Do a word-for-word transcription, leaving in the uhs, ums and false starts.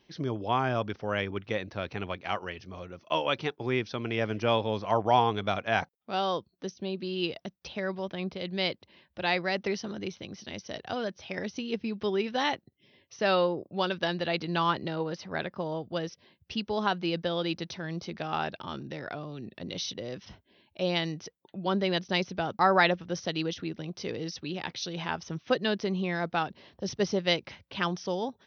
takes me a while before I would get into a kind of like outrage mode of, oh, I can't believe so many evangelicals are wrong about X. Well, this may be a terrible thing to admit, but I read through some of these things and I said, oh, that's heresy if you believe that. So one of them that I did not know was heretical was people have the ability to turn to God on their own initiative. And one thing that's nice about our write-up of the study, which we linked to, is we actually have some footnotes in here about the specific council